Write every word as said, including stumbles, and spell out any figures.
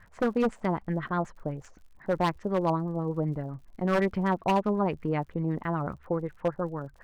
Sylvia sat in the house place, her back to the long, low window, in order to have all the light the afternoon hour afforded for her work.